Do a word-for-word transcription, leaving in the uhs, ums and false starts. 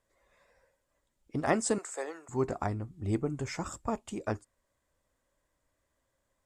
In einzelnen Fällen wurde eine lebende Schachpartie als